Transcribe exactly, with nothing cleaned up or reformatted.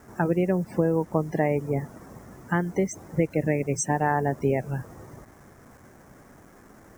abrieron fuego contra ella antes de que regresara a la tierra.